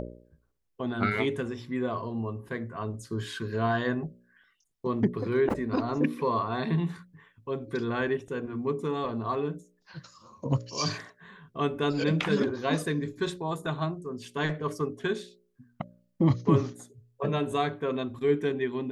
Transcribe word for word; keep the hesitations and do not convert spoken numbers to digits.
Und dann dreht er sich wieder um und fängt an zu schreien und brüllt ihn an vor allen und beleidigt seine Mutter und alles. Und, und dann nimmt er, reißt er ihm die Fischbar aus der Hand und steigt auf so einen Tisch. Und, und dann sagt er, und dann brüllt er in die Runde,